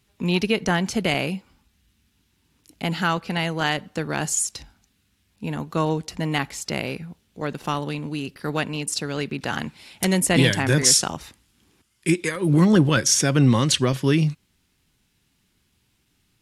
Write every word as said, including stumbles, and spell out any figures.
need to get done today? And how can I let the rest, you know, go to the next day or the following week, or what needs to really be done? And then setting yeah, time for yourself. It, we're only, what, seven months roughly